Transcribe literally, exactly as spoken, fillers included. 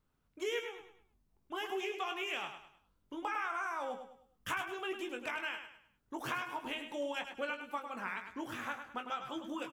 ยิ้มมึงให้กูยิ้มตอนนี้เหรอมึงบ้าเปล่าข้าวมึงไม่ได้กินเหมือนกันอ่ะลูกค้าคอมเพลนกูไงเวลากูฟังปัญหาลูกค้ามันมาพูดพูดกับ